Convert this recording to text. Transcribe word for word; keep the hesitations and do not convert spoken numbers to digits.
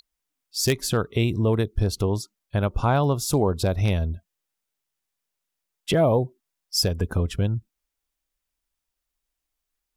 six or eight loaded pistols, and a pile of swords at hand. "Joe," said the coachman.